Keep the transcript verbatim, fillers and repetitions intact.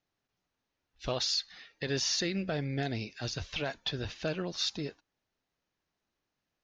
Thus, it is seen by many as a threat to the federal state.